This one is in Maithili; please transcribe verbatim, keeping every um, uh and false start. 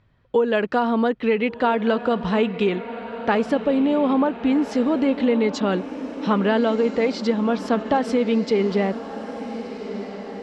ओ लड़का हमर क्रेडिट कार्ड लऽ कऽ भागि गेल। ताहिसँ पहिने ओ हमर पिन सेहो देख लेने छल। हमरा लगैत अछि जे हमर सबटा सेविंग चलि जायत।